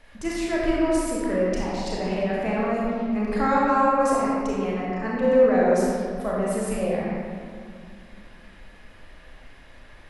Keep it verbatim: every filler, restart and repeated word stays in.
Disreputable secret attached to the Hare family, and Carlyle was acting in it under the rose for Missus Hare.